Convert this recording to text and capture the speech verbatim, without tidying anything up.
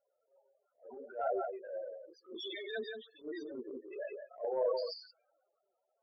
I was